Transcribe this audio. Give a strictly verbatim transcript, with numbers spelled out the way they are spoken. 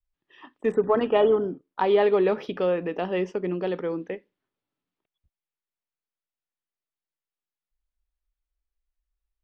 Se supone que hay un, hay algo lógico de- detrás de eso que nunca le pregunté.